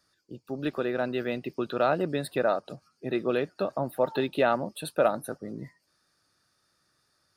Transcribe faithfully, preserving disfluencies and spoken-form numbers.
Il pubblico dei grandi eventi culturali è ben schierato, il Rigoletto ha un forte richiamo, c'è speranza quindi.